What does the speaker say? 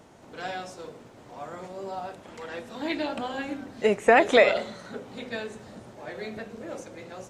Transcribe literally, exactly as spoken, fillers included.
But I also borrow a lot from what I find online. Exactly. Well, because why reinvent the wheel? Somebody else